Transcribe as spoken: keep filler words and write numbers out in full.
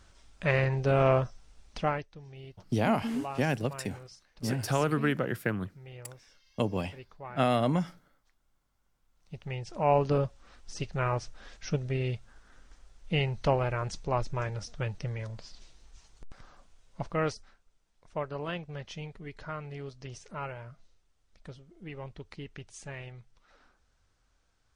and uh, try to meet. Yeah, yeah, I'd love to. So yes. Tell everybody about your family. Oh boy. Um. It means all the signals should be in tolerance plus minus twenty mils. Of course, for the length matching, we can't use this area because we want to keep it same